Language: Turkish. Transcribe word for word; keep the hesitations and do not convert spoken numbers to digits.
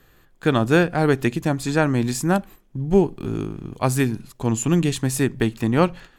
kınadı. Elbette ki Temsilciler Meclisi'nden bu e, azil konusunun geçmesi bekleniyor.